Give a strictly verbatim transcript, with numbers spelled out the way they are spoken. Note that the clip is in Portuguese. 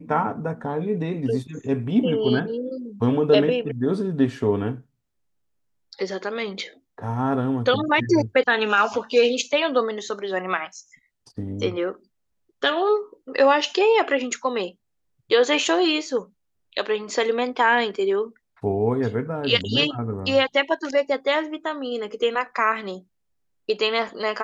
alimentar da carne deles. Isso é bíblico, né? Sim, Foi um é mandamento que bíblico, Deus ele deixou, né? exatamente. Caramba, Então que não vai ter diferente. respeito ao animal porque a gente tem o domínio sobre os animais, Sim. entendeu? Então, eu acho que é pra gente comer. Deus deixou isso. É pra gente se alimentar, entendeu? Foi, é E verdade, bem aí, lembrado e agora. até pra tu ver que até as vitaminas que tem na carne, que tem na, na